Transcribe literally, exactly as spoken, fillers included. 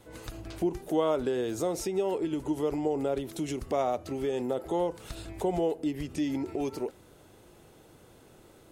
Pourquoi les enseignants et le gouvernement n'arrivent toujours pas à trouver un accord? Comment éviter une autre